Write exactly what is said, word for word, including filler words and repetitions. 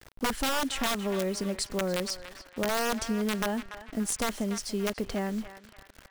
We followed travelers and explorers, Laird to Nineveh and Stephens to Yucatan.